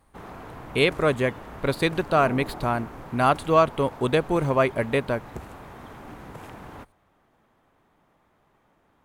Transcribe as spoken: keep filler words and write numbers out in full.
ਇਹ ਪ੍ਰੋਜੈਕਟ ਪ੍ਰਸਿੱਧ ਧਾਰਮਿਕ ਸਥਾਨ ਨਾਥਦੁਆਰ ਤੋਂ ਉਦੈਪੁਰ ਹਵਾਈ ਅੱਡੇ ਤੱਕ